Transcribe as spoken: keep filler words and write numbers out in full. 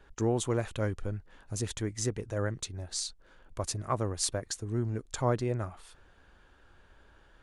Drawers were left open, as if to exhibit their emptiness, but in other respects the room looked tidy enough.